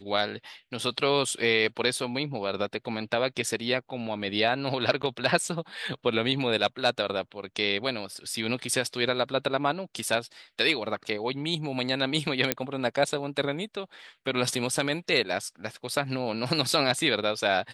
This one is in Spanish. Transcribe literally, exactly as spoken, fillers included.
Igual, nosotros eh, por eso mismo, ¿verdad? Te comentaba que sería como a mediano o largo plazo, por lo mismo de la plata, ¿verdad? Porque, bueno, s- si uno quizás tuviera la plata a la mano, quizás, te digo, ¿verdad? Que hoy mismo, mañana mismo yo me compro una casa o un terrenito, pero lastimosamente las, las cosas no, no, no son así, ¿verdad? O sea,